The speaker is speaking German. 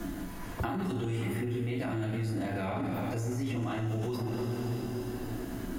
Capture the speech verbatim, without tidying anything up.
Andere durchgeführte Meta-Analysen ergaben, dass es sich um einen robusten